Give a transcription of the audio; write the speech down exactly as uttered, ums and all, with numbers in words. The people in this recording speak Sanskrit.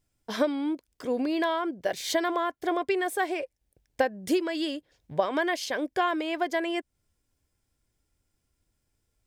अहं कृमीणां दर्शनमात्रमपि न सहे, तद्धि मयि वमनशङ्कामेव जनयति।